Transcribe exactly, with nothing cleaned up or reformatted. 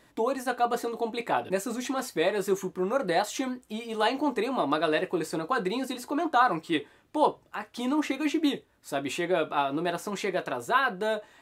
Torres acaba sendo complicado. Nessas últimas férias eu fui pro Nordeste e, e lá encontrei uma, uma galera que coleciona quadrinhos e eles comentaram que, pô, aqui não chega gibi, sabe? Chega, a numeração chega atrasada,